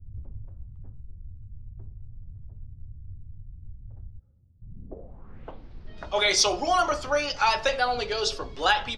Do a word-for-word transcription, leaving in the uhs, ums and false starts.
Okay, so rule number three, I think that only goes for black people.